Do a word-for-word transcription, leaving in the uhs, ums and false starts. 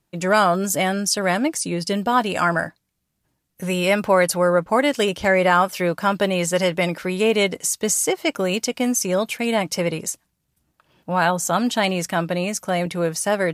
drones, and ceramics used in body armor. The imports were reportedly carried out through companies that had been created specifically to conceal trade activities. While some Chinese companies claim to have severed